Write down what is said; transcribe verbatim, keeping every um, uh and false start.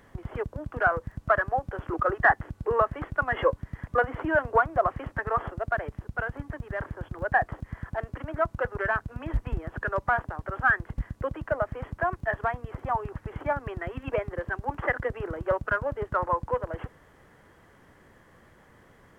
missió cultural per a moltes localitats, la Festa Major. L'edició d'enguany de la Festa Grossa de Parets presenta diverses novetats. En primer lloc, que durarà més dies que no pas d'altres anys, tot i que la festa es va iniciar oficialment ahir divendres amb un cercavila i el pregó des del balcó de l'Ajuntament.